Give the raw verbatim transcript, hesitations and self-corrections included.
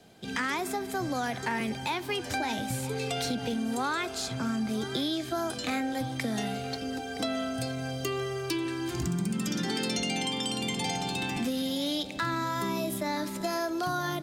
The eyes of the Lord are in every place, keeping watch on the evil and the good. The eyes of the Lord